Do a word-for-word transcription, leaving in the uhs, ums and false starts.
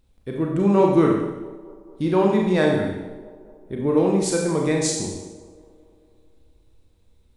It would do no good. He'd only be angry. It would only set him against me.